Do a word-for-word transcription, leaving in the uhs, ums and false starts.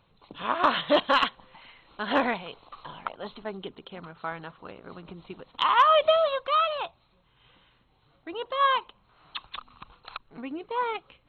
Alright, alright, let's see if I can get the camera far enough away everyone can see what's... Oh, no, you got it! Bring it back! Bring it back!